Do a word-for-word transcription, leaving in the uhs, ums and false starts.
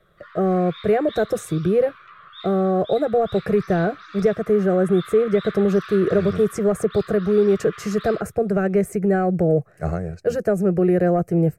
uh, priamo táto Sibír, Uh, ona bola pokrytá vďaka tej železnici, vďaka tomu, že tí robotníci vlastne potrebujú niečo, čiže tam aspoň dva gé signál bol. Aha, jasne. Že tam sme boli relatívne v